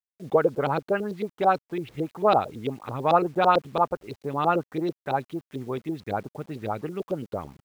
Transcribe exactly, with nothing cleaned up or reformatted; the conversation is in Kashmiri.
گۄڈٕ گراہکن زِ کیٛاہ تُہۍ ہیٚکوا یِم حوالہٕ جات باپتھ استعمال کٔرتھ تاکہ تُہۍ وٲتِو زیادٕ کھۄتہٕ زیادٕ لُکن تام۔